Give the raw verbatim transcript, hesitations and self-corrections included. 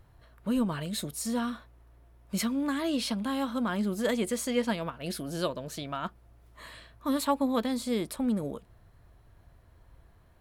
我有马铃薯汁啊，你从哪里想到要喝马铃薯汁？而且这世界上有马铃薯汁这种东西吗？我就超困惑，但是聪明的我